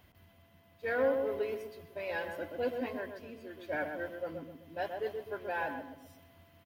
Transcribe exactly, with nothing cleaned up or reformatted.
Gerald released to fans a cliffhanger teaser chapter from "Method for Madness".